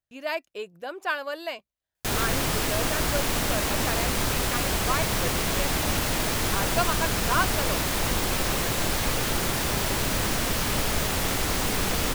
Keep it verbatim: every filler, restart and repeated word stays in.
गिरायक एकदम चाळवल्लें, आनी उदरगत करपी कर्मचाऱ्यांविशीं ताणें वायट प्रतिक्रिया दिली हाचो म्हाका राग जालो.